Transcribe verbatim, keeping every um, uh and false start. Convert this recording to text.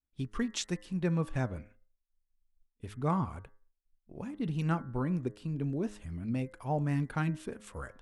He preached the kingdom of heaven. If God, why did he not bring the kingdom with him and make all mankind fit for it?